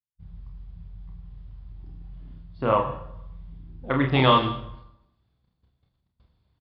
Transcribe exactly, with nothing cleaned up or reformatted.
So everything on